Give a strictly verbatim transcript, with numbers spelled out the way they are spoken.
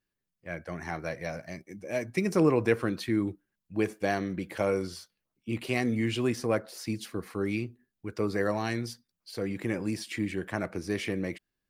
Yeah, don't have that. Yeah, and I think it's a little different too with them because you can usually select seats for free with those airlines, so you can at least choose your kind of position, make